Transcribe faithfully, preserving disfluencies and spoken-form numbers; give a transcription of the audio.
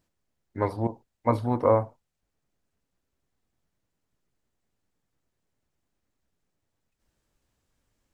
مظبوط مظبوط اه.